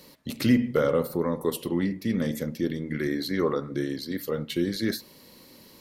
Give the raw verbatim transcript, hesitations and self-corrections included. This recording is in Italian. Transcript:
I Clipper furono costruiti nei cantieri inglesi, olandesi, francesi